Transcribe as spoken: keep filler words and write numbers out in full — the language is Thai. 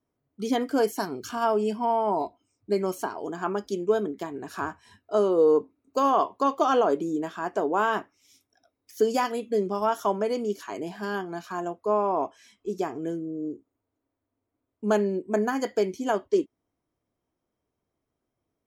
ดิฉันเคยสั่งข้าวยี่ห้อไดโนเสาร์นะคะมากินด้วยเหมือนกันนะคะเออก็ก็ก็อร่อยดีนะคะแต่ว่าซื้อยากนิดนึงเพราะว่าเขาไม่ได้มีขายในห้างนะคะแล้วก็อีกอย่างนึงมันมันน่าจะเป็นที่เราติด